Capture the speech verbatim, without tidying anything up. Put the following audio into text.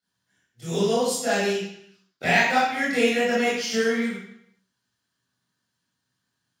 Do a little study. Back up your data to make sure you